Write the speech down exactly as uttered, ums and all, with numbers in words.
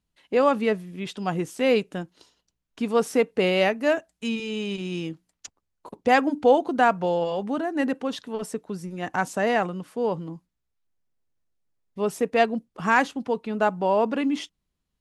Eu havia visto uma receita que você pega e co- pega um pouco da abóbora, né? Depois que você cozinha, assa ela no forno, você pega um, raspa um pouquinho da abóbora e mistura.